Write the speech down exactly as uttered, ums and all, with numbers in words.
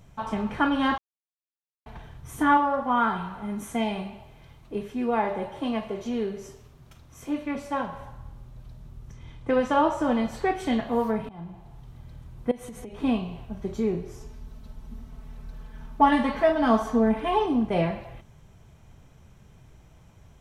him coming up sour wine and saying, "If you are the king of the Jews, save yourself." There was also an inscription over him, "This is the King of the Jews." One of the criminals who were hanging there